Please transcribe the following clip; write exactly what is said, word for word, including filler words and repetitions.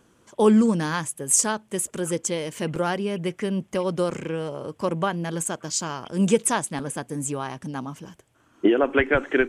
O lună astăzi, șaptesprezece februarie, de când Teodor Corban ne-a lăsat așa, înghețați ne-a lăsat în ziua aia când am aflat. El a plecat, cred